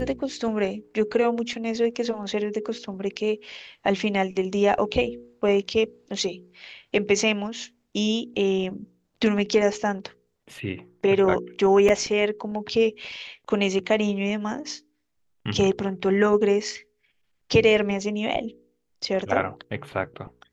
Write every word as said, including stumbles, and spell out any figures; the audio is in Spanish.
de costumbre. Yo creo mucho en eso de que somos seres de costumbre que al final del día, ok, puede que, no sé, empecemos y eh, tú no me quieras tanto, Sí, pero exacto. yo voy a hacer como que con ese cariño y demás, que Ujú, de pronto logres quererme a ese nivel, ¿cierto? claro, exacto.